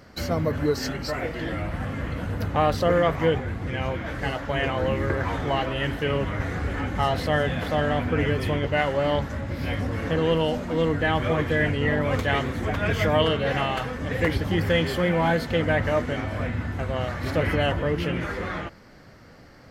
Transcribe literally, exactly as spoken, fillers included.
Some of your season. Uh, started off good, you know, kind of playing all over, a lot in the infield. Uh, started started off pretty good, swung the bat well. Hit a little a little down point there in the year, went down to Charlotte and, uh, and fixed a few things swing wise, came back up and have uh, stuck to that approach and